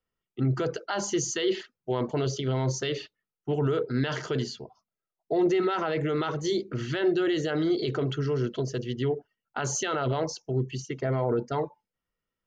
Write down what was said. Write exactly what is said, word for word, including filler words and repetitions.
Une cote assez safe, pour un pronostic vraiment safe, pour le mercredi soir. On démarre avec le mardi vingt-deux les amis, et comme toujours je tourne cette vidéo assez en avance pour que vous puissiez quand même avoir le temps